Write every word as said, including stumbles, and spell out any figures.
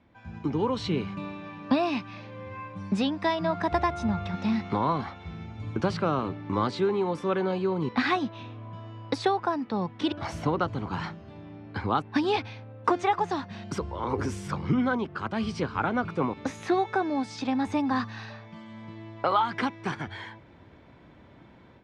ドロシー。ええ、人海の方たちの拠点。ああ、確か魔獣に襲われないように。はい、召喚とキリ。そうだったのか。わいえ、こちらこそ。そそんなに肩肘張らなくても。そうかもしれませんが。わかった。